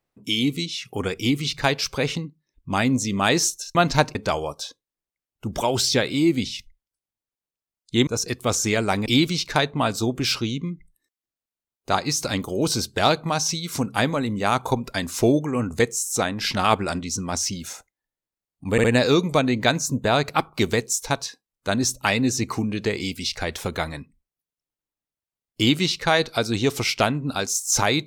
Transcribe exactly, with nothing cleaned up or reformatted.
ewig oder Ewigkeit sprechen, meinen sie meist, jemand hat gedauert. Du brauchst ja ewig. Jemand hat etwas sehr lange Ewigkeit mal so beschrieben. Da ist ein großes Bergmassiv und einmal im Jahr kommt ein Vogel und wetzt seinen Schnabel an diesem Massiv. Und wenn er irgendwann den ganzen Berg abgewetzt hat, dann ist eine Sekunde der Ewigkeit vergangen. Ewigkeit also hier verstanden als Zeit